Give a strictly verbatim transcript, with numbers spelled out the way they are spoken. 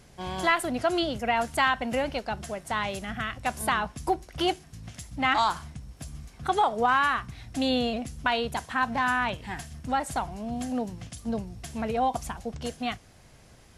ล่าสุดนี้ก็มีอีกแล้วจ้าเป็นเรื่องเกี่ยวกับหัวใจนะคะกับสาวกุ๊บกิ๊บนะเขาบอกว่ามีไปจับภาพได้ว่าสองหนุ่มหนุ่มมาริโอกับสาวกุ๊บกิ๊บเนี่ย